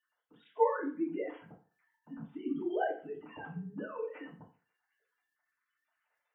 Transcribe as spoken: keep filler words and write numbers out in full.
The story began and seemed likely to have no end.